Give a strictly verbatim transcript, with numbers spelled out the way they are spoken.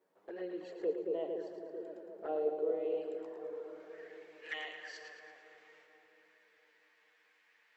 And then you just click next. I agree. Next.